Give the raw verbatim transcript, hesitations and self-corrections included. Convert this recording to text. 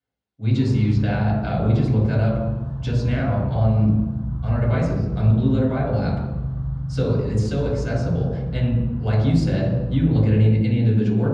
We just used that, uh, we just looked that up just now on, on our devices, on the Blue Letter Bible app. So it's so accessible. And like you said, you can look at any, any individual word